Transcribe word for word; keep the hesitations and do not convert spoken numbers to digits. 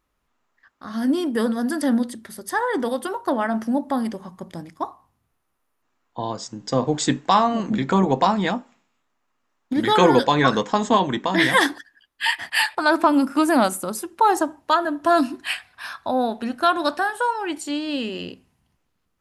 아니, 면 완전 잘못 짚었어. 차라리 너가 좀 아까 말한 붕어빵이 더 가깝다니까? 아, 진짜? 혹시 어, 빵, 어. 밀가루가 빵이야? 밀가루가 밀가루는, 빵이란다. 탄수화물이 빵이야? 아, 나 방금 그거 생각났어. 슈퍼에서 파는 빵. 어, 밀가루가 탄수화물이지.